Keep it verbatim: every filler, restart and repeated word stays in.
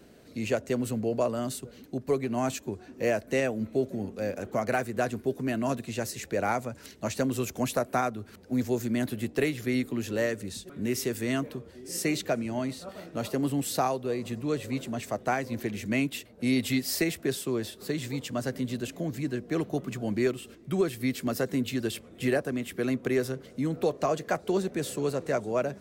e já temos um bom balanço. O prognóstico é até um pouco, é, com a gravidade um pouco menor do que já se esperava. Nós temos hoje constatado o envolvimento de três veículos leves nesse evento, seis caminhões. Nós temos um saldo aí de duas vítimas fatais, infelizmente, e de seis pessoas, seis vítimas atendidas com vida pelo Corpo de Bombeiros, duas vítimas atendidas diretamente pela empresa e um total de quatorze pessoas até agora